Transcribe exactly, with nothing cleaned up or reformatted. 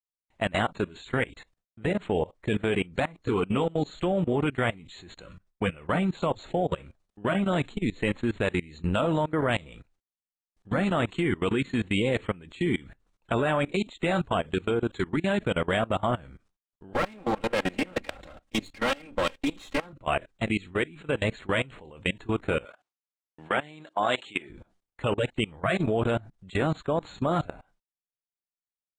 and out to the street, therefore converting back to a normal stormwater drainage system. When the rain stops falling, RainIQ senses that it is no longer raining. RainIQ releases the air from the tube, allowing each downpipe diverter to reopen around the home. Rainwater that is in the gutter is drained by each downpipe and is ready for the next rainfall event to occur. RainIQ. Collecting rainwater just got smarter.